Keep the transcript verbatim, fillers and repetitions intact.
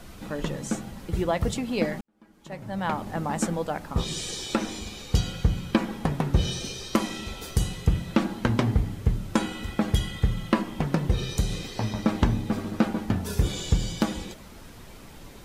purchase. If you like what you hear, check them out at my symbol dot com.